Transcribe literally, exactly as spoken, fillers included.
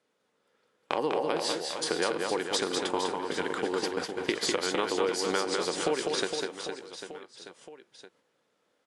Otherwise, so the other forty percent of the time we're going to call this method this. So in other words, the mouse has a forty percent